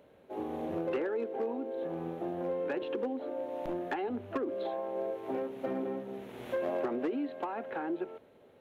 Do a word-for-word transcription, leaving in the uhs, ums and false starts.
dairy foods, vegetables, and fruits. From these five kinds of